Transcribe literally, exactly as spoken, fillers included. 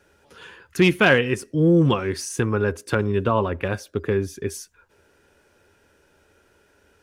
To be fair, it's almost similar to Tony Nadal, I guess, because it's